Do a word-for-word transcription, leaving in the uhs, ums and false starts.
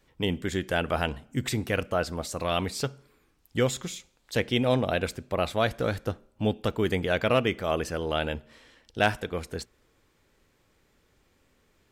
niin pysytään vähän yksinkertaisemmassa raamissa. Joskus sekin on aidosti paras vaihtoehto, mutta kuitenkin aika radikaali sellainen lähtökohtaisesti.